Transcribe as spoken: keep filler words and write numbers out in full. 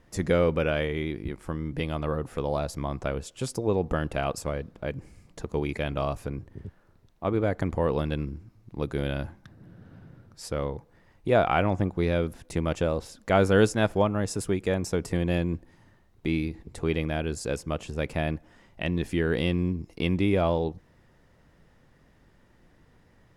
to go, but I, from being on the road for the last month, I was just a little burnt out, so I I took a weekend off, and I'll be back in Portland and Laguna. So, yeah, I don't think we have too much else. Guys, there is an F one race this weekend, so tune in. Be tweeting that as, as much as I can. And if you're in Indy, I'll